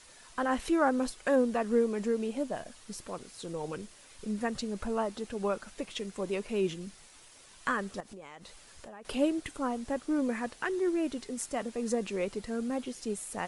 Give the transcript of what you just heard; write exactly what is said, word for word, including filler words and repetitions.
"And I fear I must own that rumour drew me hither," responded Sir Norman, inventing a polite little work of fiction for the occasion. "And let me add, that I came to find that rumour had underrated instead of exaggerated her Majesty's sad